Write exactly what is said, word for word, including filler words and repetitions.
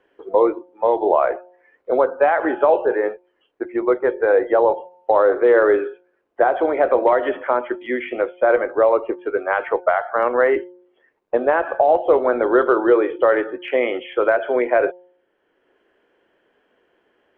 was mobilized. And what that resulted in, if you look at the yellow bar there, is that's when we had the largest contribution of sediment relative to the natural background rate. And that's also when the river really started to change. So that's when we had a